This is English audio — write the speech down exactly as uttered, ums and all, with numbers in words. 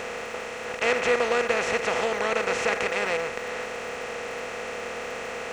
M J Melendez hits a home run in the second inning.